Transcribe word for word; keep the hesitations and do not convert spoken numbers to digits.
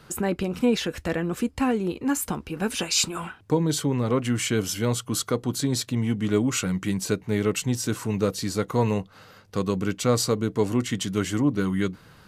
z najpiękniejszych terenów Italii nastąpi we wrześniu. Pomysł narodził się w związku z kapucyńskim jubileuszem pięćsetnej rocznicy fundacji zakonu. To dobry czas, aby powrócić do źródeł i od...